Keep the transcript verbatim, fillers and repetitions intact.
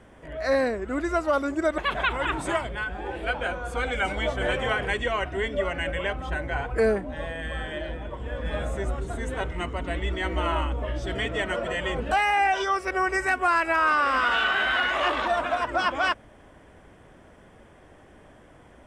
Eh, niuliza swali lingine. Labda swali la mwisho, najua najua watu wengi wanaendelea kushangaa. Eh. Sister, sister tunapata lini ama shemeji anakuja lini? Eh, hiyo usiniulize bwana.